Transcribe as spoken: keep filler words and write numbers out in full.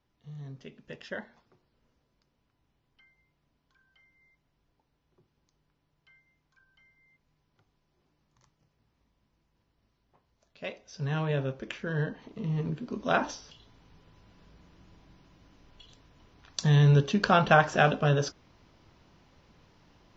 and take a picture. Okay, so now we have a picture in Google Glass. And the two contacts added by this